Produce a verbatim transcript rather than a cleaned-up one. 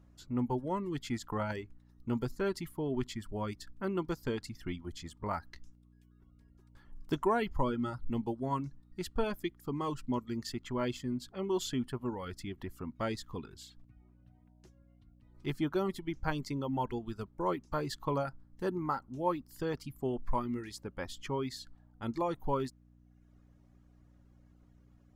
number one which is grey, number thirty-four which is white, and number thirty-three which is black. The grey primer, number one, is perfect for most modelling situations and will suit a variety of different base colours. If you're going to be painting a model with a bright base colour, then matte white thirty-four primer is the best choice, and likewise